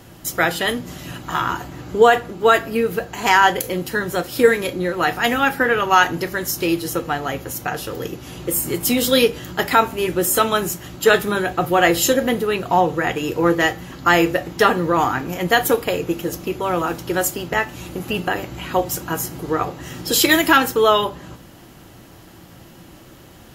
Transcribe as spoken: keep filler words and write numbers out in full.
expression, uh, what what you've had in terms of hearing it in your life. I know I've heard it a lot in different stages of my life, especially. It's, it's usually accompanied with someone's judgment of what I should have been doing already, or that I've done wrong. And that's okay, because people are allowed to give us feedback, and feedback helps us grow. So share in the comments below